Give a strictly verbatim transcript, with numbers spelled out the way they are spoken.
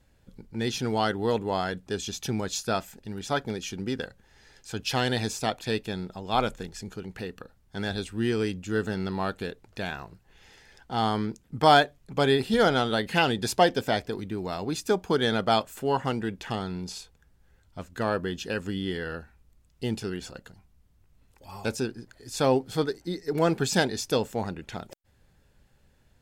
nationwide, worldwide, there's just too much stuff in recycling that shouldn't be there. So China has stopped taking a lot of things, including paper, and that has really driven the market down. Um, but but here in Onondaga County, despite the fact that we do well, we still put in about four hundred tons of garbage every year into the recycling. Wow. That's a, so so the one percent is still four hundred tons.